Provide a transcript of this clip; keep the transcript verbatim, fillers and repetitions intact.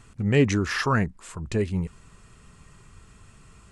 The major shrank from taking it.